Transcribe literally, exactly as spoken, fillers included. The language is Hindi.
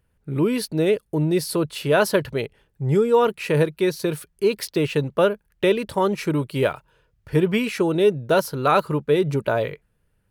लुईस ने उन्नीस सौ छियासठ में न्यूयॉर्क शहर के सिर्फ एक स्टेशन पर टेलीथॉन शुरू किया, फिर भी शो ने दस लाख रुपये जुटाए।